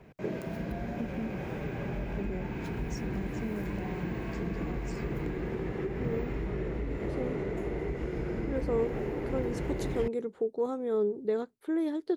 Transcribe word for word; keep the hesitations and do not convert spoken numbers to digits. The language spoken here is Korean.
되게 지금 찍는다 진짜하지. 그래서 그래서 그런 e스포츠 경기를 보고 하면 내가 플레이할 때도